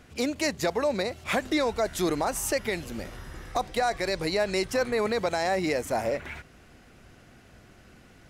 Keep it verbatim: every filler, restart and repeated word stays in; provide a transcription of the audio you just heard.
इनके जबड़ों में हड्डियों का चूरमा सेकंड्स में। अब क्या करें भैया, नेचर ने उन्हें बनाया ही ऐसा है।